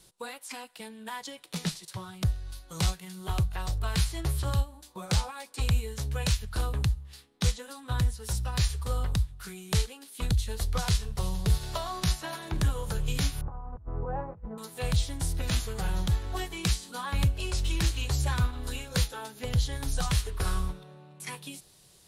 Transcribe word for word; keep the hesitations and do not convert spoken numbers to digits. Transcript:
where tech and magic intertwine. Logging log out bites in flow, where our ideas break the code. Digital minds with sparks to glow, creating futures bright and bold. Old and over E, where innovation spins around. With each line, each cue, each sound, we lift our visions off the ground. Techies